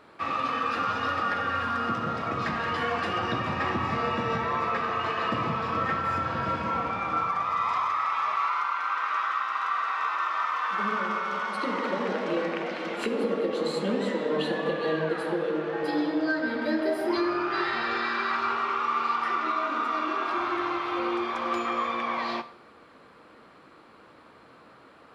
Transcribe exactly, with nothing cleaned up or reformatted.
Feels like there's a snowstorm or something out of this room. Do you want to build a snowman?